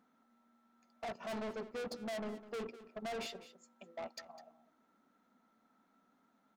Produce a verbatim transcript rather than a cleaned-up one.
I've handled a good many big promotions in my time.